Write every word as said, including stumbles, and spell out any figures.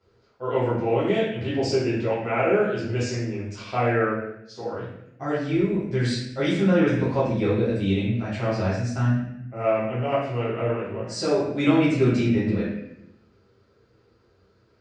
or overblowing it, and people say they don't matter is missing the entire story. Are you there's are you familiar with a book called The Yoga of Eating by Charles Eisenstein? Um, I'm not familiar. I don't read the book. So we don't need to go deep into it.